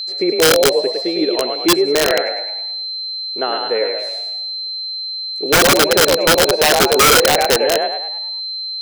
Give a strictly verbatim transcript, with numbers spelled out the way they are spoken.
people will succeed on his merit, not theirs. It wasn't until the disciples were cast their net